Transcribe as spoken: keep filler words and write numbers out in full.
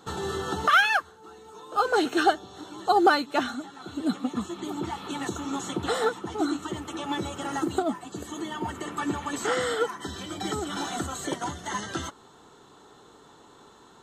Ah! Oh my God. Oh my God. No. No.